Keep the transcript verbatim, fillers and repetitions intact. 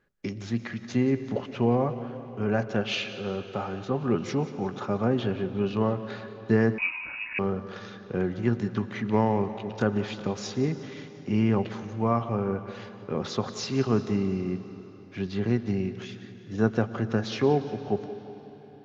exécuter pour toi euh, la tâche. Euh, par exemple, l'autre jour, pour le travail, j'avais besoin d'aide pour euh, euh, lire des documents comptables et financiers et en pouvoir euh, sortir des, je dirais, des, des interprétations pour comprendre